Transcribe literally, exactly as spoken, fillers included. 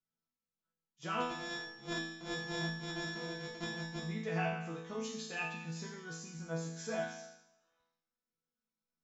John, need to happen for the coaching staff to consider the season a success.